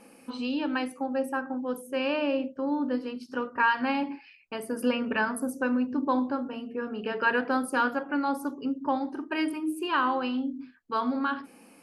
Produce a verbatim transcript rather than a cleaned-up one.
Dia, mas conversar com você e tudo, a gente trocar, né, essas lembranças foi muito bom também, viu, amiga? Agora eu tô ansiosa para o nosso encontro presencial, hein? Vamos marcar.